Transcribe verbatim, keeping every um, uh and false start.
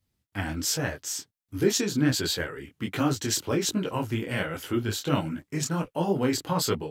and sets. This is necessary because displacement of the air through the stone is not always possible.